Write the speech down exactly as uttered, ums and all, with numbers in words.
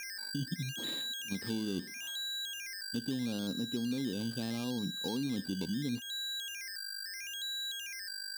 Mà thôi được. Nói chung là nói chung nếu vậy không sao đâu. Ủa nhưng mà chị bẩm trong